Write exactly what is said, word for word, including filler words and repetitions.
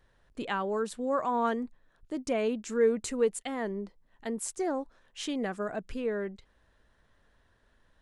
The hours wore on, the day drew to its end, and still she never appeared.